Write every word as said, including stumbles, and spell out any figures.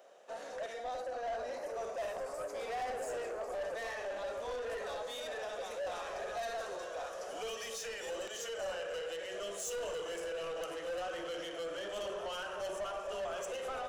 è rimasta veramente contenta. Firenze è bella, la torre, la vita, la montagna, è bella tutta. Lo dicevo, lo dicevo eh, perché non solo queste erano particolari perché correvano, ma hanno fatto a Stefano